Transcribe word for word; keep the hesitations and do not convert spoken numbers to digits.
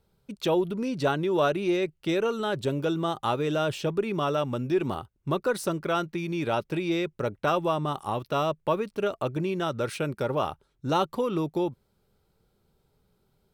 ચૌદમી જાન્યુઆરીએ કેરલના જંગલમાં આવેલા શબરીમાલા મંદિરમાં, મકરસંક્રાંતિની રાત્રિએ, પ્રગટાવવામાં આવતા પવિત્ર અગ્નિના દર્શન કરવા, લાખો લોકો